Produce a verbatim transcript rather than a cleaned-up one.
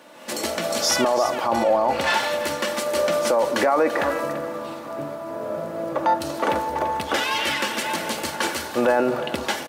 Smell that palm oil. So garlic. And then